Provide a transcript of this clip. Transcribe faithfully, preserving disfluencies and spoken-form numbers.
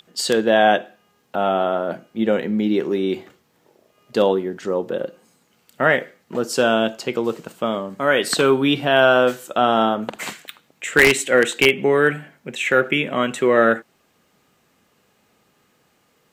so that uh, you don't immediately dull your drill bit. All right, let's uh, take a look at the phone. All right, so we have um, traced our skateboard with Sharpie onto our